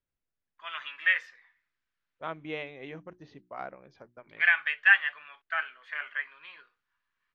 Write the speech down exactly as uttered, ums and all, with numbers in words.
con los ingleses. También ellos participaron, exactamente. Gran Bretaña como tal, o sea, el Reino Unido.